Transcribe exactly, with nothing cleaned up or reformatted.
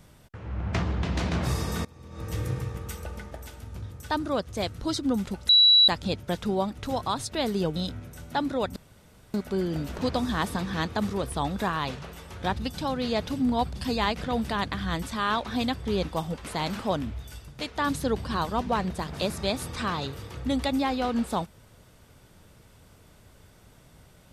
ตำรวจเจ็บผู้ชุมนุมถูกจากเหตุประท้วงทั่วออสเตรเลียนี้ตำรวจมือปืนผู้ต้องหาสังหารตำรวจสองรายรัฐวิกตอเรียทุ่มงบขยายโครงการอาหารเช้าให้นักเรียนกว่า หกแสน คนติดตามสรุปข่าวรอบวันจาก เอส บี เอส ไทย หนึ่งกันยายนสอง